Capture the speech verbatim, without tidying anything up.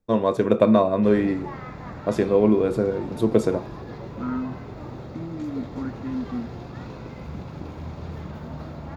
normal, siempre están nadando y haciendo boludeces en su pecera. Ah, y por ejemplo,